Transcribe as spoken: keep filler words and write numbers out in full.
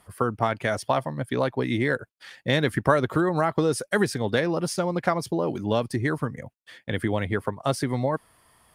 preferred podcast platform if you like what you hear. And if you're part of the crew and rock with us every single day, let us know in the comments below. We'd love to hear from you. And if you want to hear from us even more,